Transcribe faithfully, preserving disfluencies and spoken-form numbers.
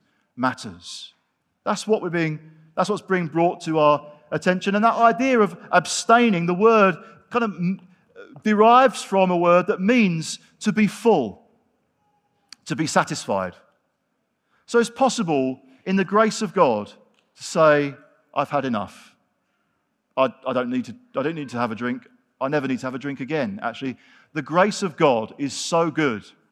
matters. That's what we're being, that's what's being brought to our attention. And that idea of abstaining, the word kind of derives from a word that means to be full, to be satisfied. So it's possible in the grace of God to say, I've had enough. I, I don't need to, I don't need to have a drink. I never need to have a drink again. Actually, the grace of God is so good